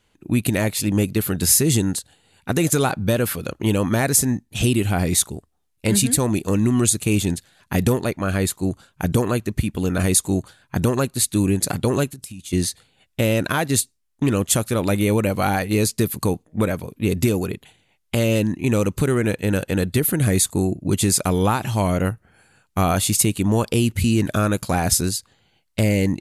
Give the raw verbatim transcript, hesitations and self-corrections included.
we can actually make different decisions, I think it's a lot better for them. You know, Madison hated her high school. And mm-hmm. she told me on numerous occasions, I don't like my high school. I don't like the people in the high school. I don't like the students. I don't like the teachers. And I just, you know, chucked it up like, yeah, whatever. I, yeah, it's difficult. Whatever. Yeah, deal with it. And, you know, to put her in a in a in a different high school, which is a lot harder. Uh, she's taking more A P and honor classes. And